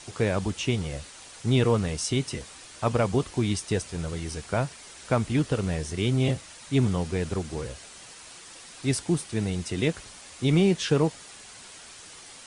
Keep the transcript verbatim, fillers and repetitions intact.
обучение, нейронные сети, обработку естественного языка, компьютерное зрение и многое другое. Искусственный интеллект имеет широкий